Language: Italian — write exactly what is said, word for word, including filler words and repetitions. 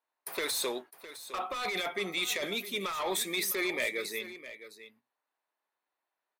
So, appare in appendice a Mickey Mouse Mystery Magazine.